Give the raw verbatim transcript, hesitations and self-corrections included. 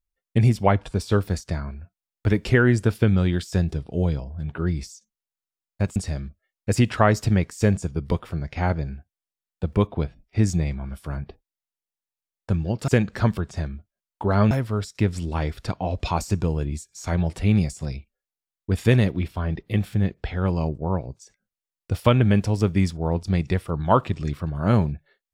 and he's wiped the surface down, but it carries the familiar scent of oil and grease. That's him as he tries to make sense of the book from the cabin, the book with his name on the front. The multi-scent comforts him. Ground diverse gives life to all possibilities simultaneously. Within it, we find infinite parallel worlds. The fundamentals of these worlds may differ markedly from our own,